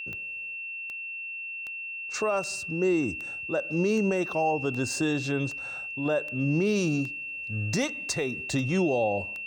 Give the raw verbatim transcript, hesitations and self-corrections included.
Trust me. Let me make all the decisions. Let me dictate to you all